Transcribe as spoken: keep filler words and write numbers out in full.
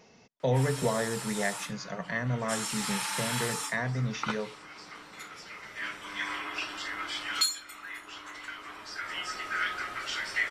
All required reactions are analyzed using standard ab initio